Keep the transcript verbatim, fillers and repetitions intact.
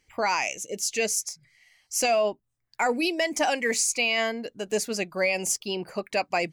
prize. It's just, so are we meant to understand that this was a grand scheme cooked up by